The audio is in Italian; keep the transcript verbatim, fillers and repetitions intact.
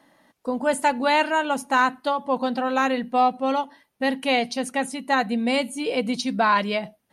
Con questa guerra lo Stato può controllare il popolo perché c'è scarsità di mezzi e di cibarie.